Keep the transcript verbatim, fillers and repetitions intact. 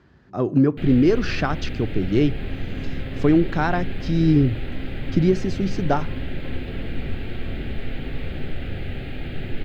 O meu primeiro chat que eu peguei foi um cara que queria se suicidar.